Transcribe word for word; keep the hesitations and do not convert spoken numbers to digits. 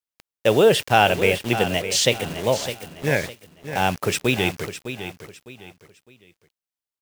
The worst part the about living that second life, yeah, because yeah. um, we do, we do, we do.